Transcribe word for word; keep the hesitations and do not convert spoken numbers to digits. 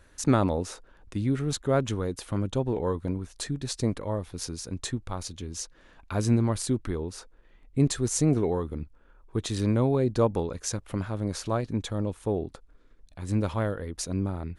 In mammals, the uterus graduates from a double organ with two distinct orifices and two passages, as in the marsupials, into a single organ, which is in no way double except from having a slight internal fold, as in the higher apes and man.